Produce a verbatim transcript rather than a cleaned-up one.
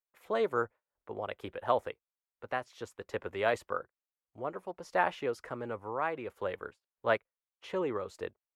flavor, but want to keep it healthy. But that's just the tip of the iceberg. Wonderful pistachios come in a variety of flavors, like chili roasted,